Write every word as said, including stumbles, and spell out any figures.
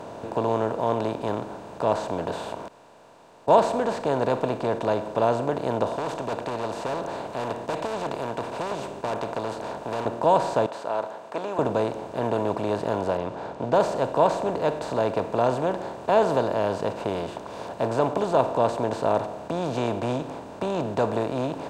cloned only in plasmids. Plasmids can replicate like plasmid in the host bacterial cell and packaged into phage particles when cos sites are cleaved by endonuclease enzyme. Thus, a plasmid acts like a plasmid as well as a phage. Examples of plasmids are P J B, P W E,